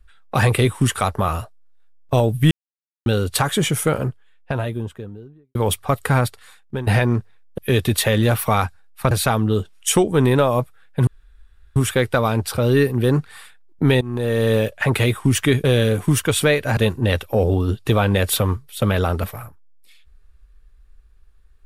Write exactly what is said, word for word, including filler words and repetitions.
og han kan ikke huske ret meget. Og vi med taxichaufføren, han har ikke ønsket at medvirke i vores podcast, men han øh, detaljer fra, fra der samlede to veninder op. Han husker ikke, der var en tredje, en ven, men øh, han kan ikke huske, øh, husker svagt at have den nat overhovedet. Det var en nat som, som alle andre for ham.